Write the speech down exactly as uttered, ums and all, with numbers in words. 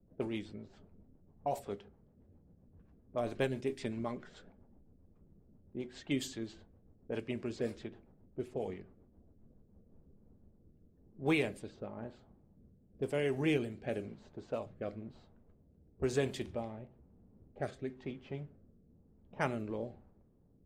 the reasons offered by the Benedictine monks, the excuses that have been presented before you. We emphasize the very real impediments to self-governance presented by Catholic teaching, canon law,